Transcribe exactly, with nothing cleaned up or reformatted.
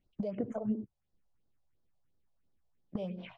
네, 그쵸. 네.